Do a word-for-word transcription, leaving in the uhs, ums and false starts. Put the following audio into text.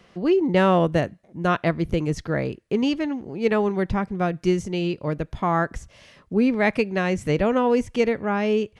we know that not everything is great. And even, you know, when we're talking about Disney or the parks, we recognize they don't always get it right.